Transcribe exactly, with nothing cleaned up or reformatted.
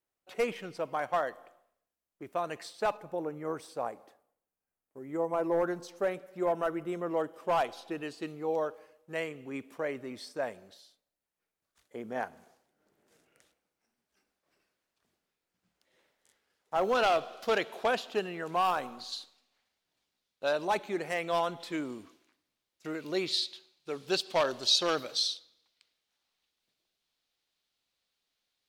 meditations of my heart be found acceptable in your sight. For you are my Lord and strength. You are my Redeemer, Lord Christ. It is in your name we pray these things. Amen. I want to put a question in your minds that I'd like you to hang on to through at least the, this part of the service.